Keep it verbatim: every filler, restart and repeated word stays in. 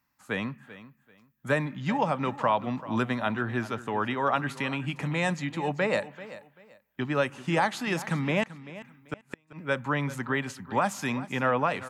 thing, then you will have no problem living under his authority or understanding he commands you to obey it. You'll be like, he actually is commanding the thing that brings the greatest blessing in our life.